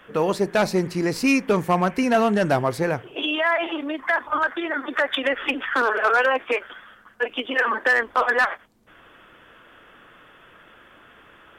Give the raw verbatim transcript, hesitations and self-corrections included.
¿Vos estás en Chilecito, en Famatina? ¿Dónde andás, Marcela? Y hay mitad Famatina, mitad Chilecito. La verdad es que no quisiéramos estar en todos lados.